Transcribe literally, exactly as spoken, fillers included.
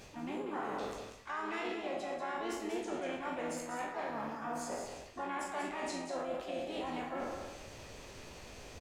અને ભારત. આવનારી બે હજાર બાવીસની ચૂંટણીનો બહિષ્કાર કરવામાં આવશે. બનાસકાંઠા જિલ્લો ખેતી અને